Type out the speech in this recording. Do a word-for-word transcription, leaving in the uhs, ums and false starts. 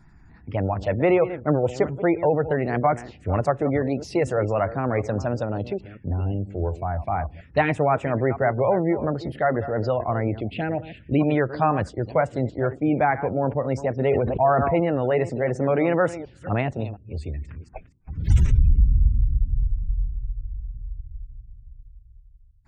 Again, watch that video. Remember, we'll ship for free over thirty-nine bucks. If you want to talk to a Gear Geek, C S R Exelo dot com or eight seven seven, seven nine two, nine four five five. Thanks for watching our brief graphical overview. Remember, subscribe to Exelo on our YouTube channel. Leave me your comments, your questions, your feedback, but more importantly, stay up to date with our opinion on the latest and greatest in the Moto Universe. I'm Anthony. We'll see you next time.